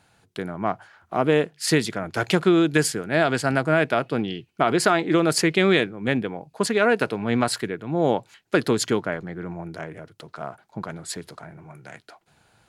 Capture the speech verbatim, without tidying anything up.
っていうのは、まあ、安倍政治からの脱却ですよね。安倍さん亡くなられた後に、まあ、安倍さんいろんな政権運営の面でも功績あられたと思いますけれども、やっぱり統一教会をめぐる問題であるとか、今回の政治とカネの問題と、